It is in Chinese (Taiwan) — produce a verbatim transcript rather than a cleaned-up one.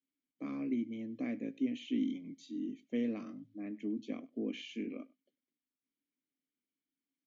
八零年代的电视影集《飞狼》男主角过世了。